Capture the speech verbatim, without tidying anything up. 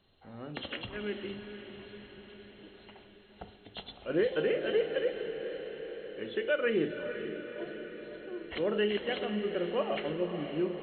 हाँ ठीक है बेटी। अरे अरे अरे अरे कैसे कर रही है तू? तोड़ देगी क्या कंप्यूटर को? हम लोग वीडियो